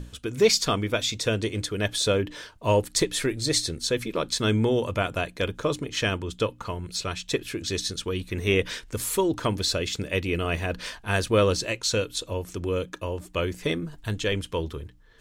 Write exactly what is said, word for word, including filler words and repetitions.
But this time we've actually turned it into an episode of Tips for Existence. So if you'd like to know more about that, go to cosmicshambles.com slash tips for existence, where you can hear the full conversation that Eddie and I had, as well as excerpts of the work of both him and James Baldwin.